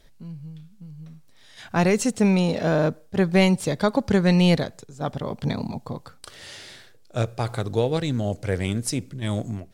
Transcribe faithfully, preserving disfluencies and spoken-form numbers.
Mm-hmm. A recite mi, uh, prevencija, kako prevenirati zapravo pneumokok? Pa kad govorimo o prevenciji pneumokok,